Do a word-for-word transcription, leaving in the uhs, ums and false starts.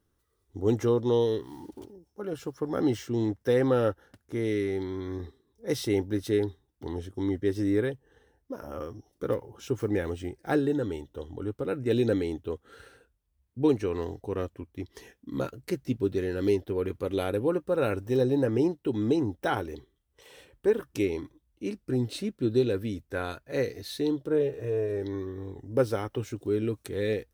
Buongiorno, volevo soffermarmi su un tema che mh, è semplice, come, come mi piace dire, ma però soffermiamoci. Allenamento, voglio parlare di allenamento. Buongiorno ancora a tutti, ma che tipo di allenamento voglio parlare? Voglio parlare dell'allenamento mentale, perché il principio della vita è sempre ehm, basato su quello che è